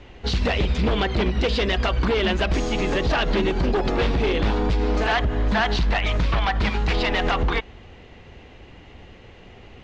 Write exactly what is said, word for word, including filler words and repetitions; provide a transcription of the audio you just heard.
Chidait noma temptation ya Gabriela nzapitiriza chabe ne kungo kupempela That that chidait noma temptation ya Gabriela